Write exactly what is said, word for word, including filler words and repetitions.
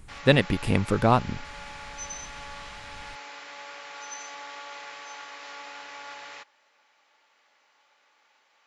Then it became forgotten.